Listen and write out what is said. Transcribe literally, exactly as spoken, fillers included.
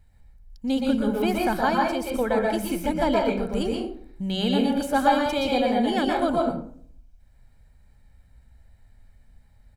నీకు నువ్వే సహాయం చేసుకోవడానికి సిద్ధంగా లేకపోతే నేను నీకు సహాయం చేయగలనని అనుకోను.